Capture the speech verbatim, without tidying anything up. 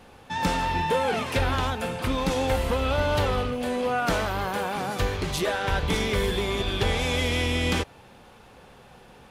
Berikan ku peluang jadi lilin.